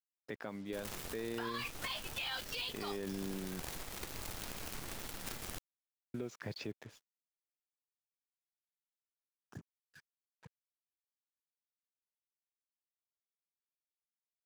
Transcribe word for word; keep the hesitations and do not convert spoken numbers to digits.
te cambiaste el... los cachetes.